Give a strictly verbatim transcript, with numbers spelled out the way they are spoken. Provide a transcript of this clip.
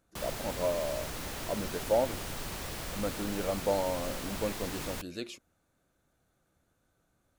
Apprendre à, à me défendre, à maintenir un bon, une bonne condition physique.